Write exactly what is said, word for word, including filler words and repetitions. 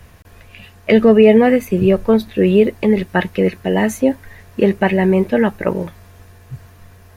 El gobierno decidió construir en el parque del palacio y el parlamento lo aprobó.